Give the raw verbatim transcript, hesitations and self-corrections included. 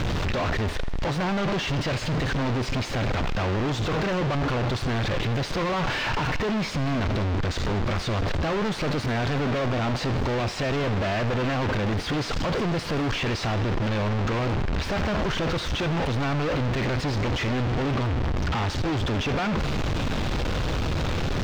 To aktiv oznámil to švýcarský technologický startup Taurus, do kterého banka letos na jaře investovala a který s ní na tom bude spolupracovat. Taurus letos na jaře vybral v rámci kola série B vedeného Credit Suisse od investorů šedesát pět milionů dolarů. Startup už letos v červnu oznámil integraci s blockchainem Polygon a spolu s Deutsche Bank